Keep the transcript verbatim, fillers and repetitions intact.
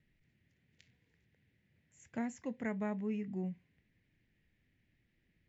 сказку про бабу ягу